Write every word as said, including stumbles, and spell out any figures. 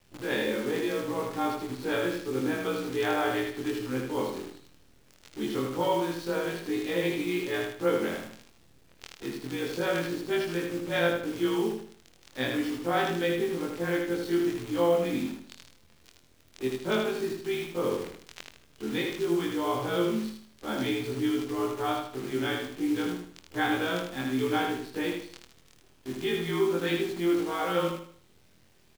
Today, a radio broadcasting service for the members of the Allied Expeditionary Forces. We shall call this service the A E F program. It's to be a service especially prepared for you, and we shall try to make it of a character suited to your needs. Its purpose is threefold: to link you with your homes by means of news broadcasts from the United Kingdom, Canada, and the United States, to give you the latest news of our own